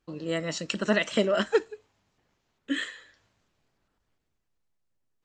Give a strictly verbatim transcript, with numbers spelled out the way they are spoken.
يعني عشان كده طلعت حلوة.